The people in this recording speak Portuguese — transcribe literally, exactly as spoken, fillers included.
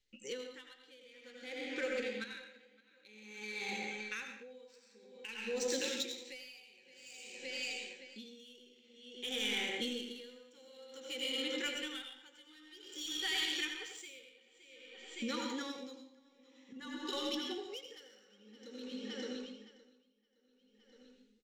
eu estava querendo até me programar é, agosto, agosto eu estou de férias, e, é, e, e eu tô, tô querendo me programar para fazer uma visita aí para você. Não, não, não, não tô me convidando, não tô me convidando.